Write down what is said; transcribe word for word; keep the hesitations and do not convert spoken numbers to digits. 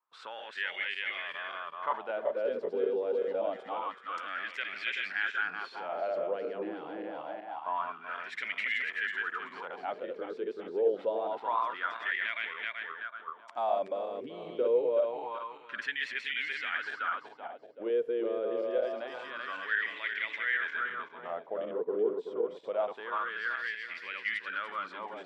Sauce, yeah, we uh, covered that extensively the last few months. No, his deposition happens uh, as of right now on uh, this coming Tuesday, February twenty-second. After the twenty-sixth, he rolls on. Um, uh, he, though, uh, continues his news cycle with uh, his destination on where he would like to go. Uh, according to reports, sources put out there, he's let Houston know